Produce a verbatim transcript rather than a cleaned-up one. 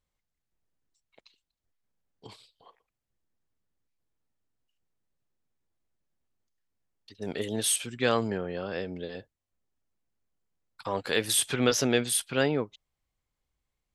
Dedim elini süpürge almıyor ya Emre. Kanka evi süpürmesem evi süpüren yok.